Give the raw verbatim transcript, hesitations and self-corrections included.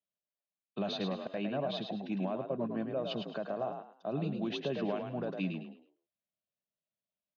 La seva feina va ser continuada per un membre del Softcatalà, el lingüista Joan Moratini.